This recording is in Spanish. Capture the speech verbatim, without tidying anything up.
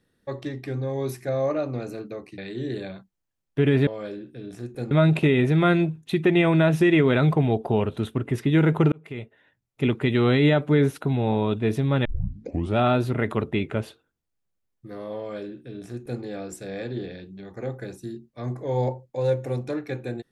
Doki que uno busca ahora no es el Doki de I A. Pero ese O el, el sí ten- man que ese man sí tenía una serie o eran como cortos, porque es que yo recuerdo que, que lo que yo veía pues como de ese man eran cosas recorticas. No, él, él sí tenía serie. Yo creo que sí. Aunque- o, o de pronto el que tenía